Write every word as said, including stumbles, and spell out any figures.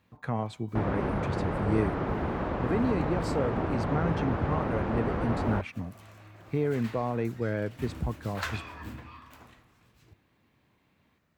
podcast will be very interesting for you. Lavinia Yusof is managing partner at Nibit International here in Bali, where this podcast is